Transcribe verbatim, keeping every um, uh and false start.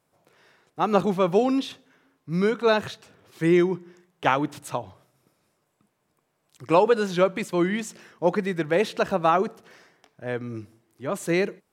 Nämlich auf den Wunsch, möglichst viel Geld zu haben. Ich glaube, das ist etwas, was uns auch in der westlichen Welt ähm, ja, sehr